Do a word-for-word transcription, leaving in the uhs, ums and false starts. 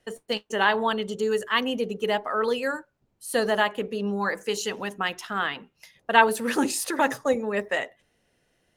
the things that I wanted to do is I needed to get up earlier so that I could be more efficient with my time. But I was really struggling with it.